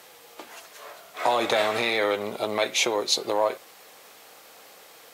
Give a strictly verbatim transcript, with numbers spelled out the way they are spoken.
eye down here and, and make sure it's at the right